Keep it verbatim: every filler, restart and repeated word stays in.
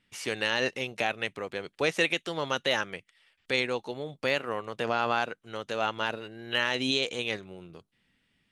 Adicional en carne propia. Puede ser que tu mamá te ame, pero como un perro no te va a amar, no te va a amar nadie en el mundo.